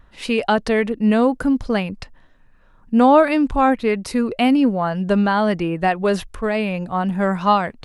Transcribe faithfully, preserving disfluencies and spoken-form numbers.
she uttered no complaint, nor imparted to anyone the malady that was preying on her heart.